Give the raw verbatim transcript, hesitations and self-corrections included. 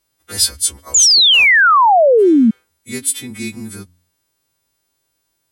besser zum Ausdruck kommen. Jetzt hingegen wird